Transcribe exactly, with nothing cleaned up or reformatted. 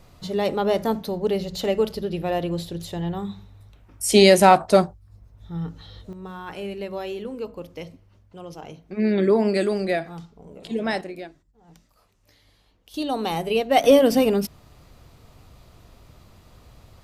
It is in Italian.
Ce l'hai, vabbè, tanto pure se ce l'hai corte tu ti fai la ricostruzione, no? Sì, esatto. Ah, ma e le vuoi lunghe o corte? Non lo sai. Mm, lunghe, lunghe, Ah, lunghe, lunghe. chilometriche. Ecco. Chilometri, e beh, io lo sai che non